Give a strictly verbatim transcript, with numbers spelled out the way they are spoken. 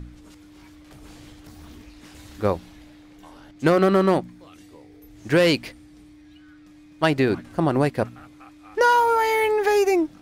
Go. No, no, no, no. Drake. My dude, come on, wake up. No, we're invading.